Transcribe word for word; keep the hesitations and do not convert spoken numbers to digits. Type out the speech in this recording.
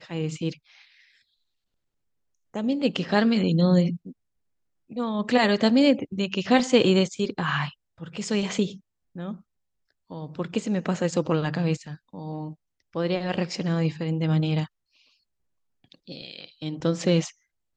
deja de decir. También de quejarme de no, de- no, claro, también de, de quejarse y decir, ay, ¿por qué soy así? ¿No? O ¿por qué se me pasa eso por la cabeza? O podría haber reaccionado de diferente manera. Eh, entonces,